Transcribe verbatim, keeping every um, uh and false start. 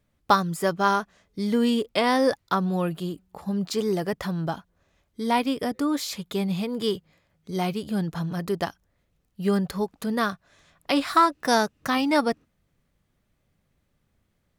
ꯄꯥꯝꯖꯕ ꯂꯨꯏ ꯑꯦꯜ'ꯑꯃꯣꯔꯒꯤ ꯈꯣꯝꯖꯤꯜꯂꯒ ꯊꯝꯕ ꯂꯥꯏꯔꯤꯛ ꯑꯗꯨ ꯁꯦꯀꯦꯟ ꯍꯦꯟꯒꯤ ꯂꯥꯏꯔꯤꯛ ꯌꯣꯟꯐꯝ ꯑꯗꯨꯗ ꯌꯣꯟꯊꯣꯛꯇꯨꯅ ꯑꯩꯍꯥꯛꯀ ꯀꯥꯏꯅꯕ